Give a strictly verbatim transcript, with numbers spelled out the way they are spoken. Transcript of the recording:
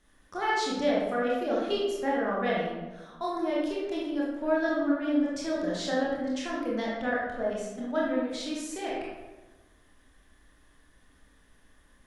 Glad she did, for I feel heaps better already. Only I keep thinking of poor little Maria Matilda shut up in the trunk in that dark place, and wondering if she's sick."